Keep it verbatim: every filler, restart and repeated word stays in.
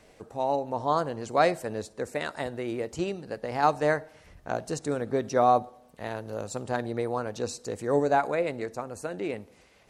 Paul Mahan and his wife and his their fam- and the uh, team that they have there, uh, just doing a good job. And uh, sometime you may want to just, if you're over that way and it's on a Sunday and